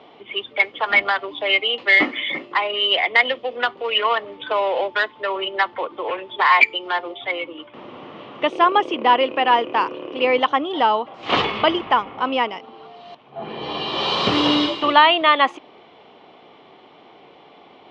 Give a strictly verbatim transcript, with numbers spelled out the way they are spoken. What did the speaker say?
System sa may Marusay River ay nalubog na po yun. So, overflowing na po doon sa ating Marusay River. Kasama si Daryl Peralta, Claire Lacanilaw, Balitang Amyanan. Tulay na nasi